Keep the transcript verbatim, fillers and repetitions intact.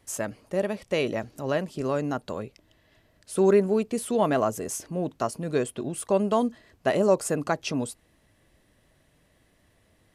Terve teille, olen Hiloina toi. Suurin vuitti suomalaisis muuttas nykyistä uskondon ja eloksen katsomus.